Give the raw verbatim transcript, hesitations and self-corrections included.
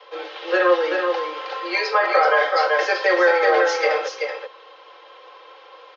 literally, literally use my product as if they were wearing their own skin.